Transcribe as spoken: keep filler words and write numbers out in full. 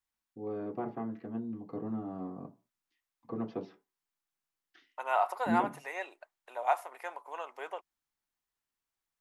وبعرف اعمل كمان مكرونه مكرونه بصلصه. أنا أعتقد إن أنا عملت م- اللي هي ال لو عارفة قبل كده المكرونة البيضا؟